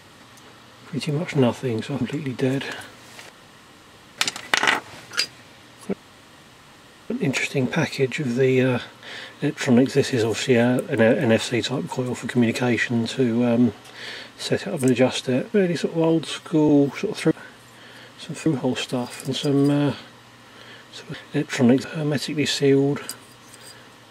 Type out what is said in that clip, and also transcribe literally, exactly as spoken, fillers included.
pretty much nothing, so completely dead. An interesting package of the uh, electronics. This is obviously a, an N F C type coil for communication to um, set it up and adjust it. Really sort of old school, sort of through some through hole stuff and some uh, sort of electronics hermetically sealed.